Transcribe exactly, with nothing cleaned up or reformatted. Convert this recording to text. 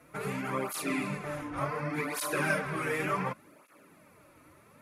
I'ma make it stack, put it on my